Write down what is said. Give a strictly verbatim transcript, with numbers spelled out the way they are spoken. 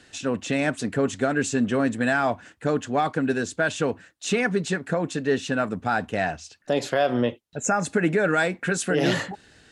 national champs, and Coach Gunderson joins me now. Coach, welcome to this special championship coach edition of the podcast. Thanks for having me. That sounds pretty good, right? Christopher yeah. Newport